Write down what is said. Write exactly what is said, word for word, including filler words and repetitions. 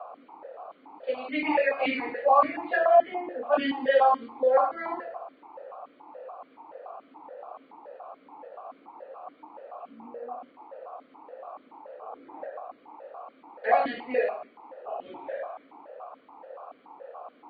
Can you think of your favorite clothing challenges and put it on the floor group? They're on the two.